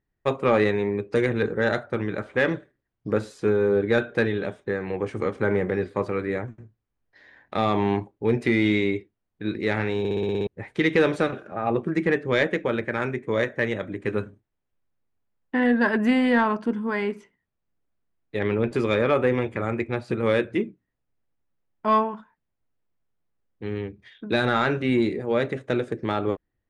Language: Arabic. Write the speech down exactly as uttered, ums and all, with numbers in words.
فترة يعني متجه للقراية أكتر من الأفلام. بس آه، رجعت تاني للأفلام وبشوف أفلام ياباني الفترة دي يعني. أم وأنتي ال- يعني احكي لي كده مثلا، على طول دي كانت هواياتك ولا كان عندك هوايات تانية قبل كده؟ آه لا، دي على طول هوايتي. يعني من وأنت صغيرة دايما كان عندك نفس الهوايات دي؟ اه. مم. لا، أنا عندي هواياتي اختلفت مع الوقت.